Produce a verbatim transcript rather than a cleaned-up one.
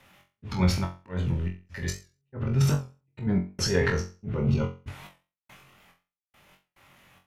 Мы на просьбу крест. Я предоставил рекомендации, я поддерживаю.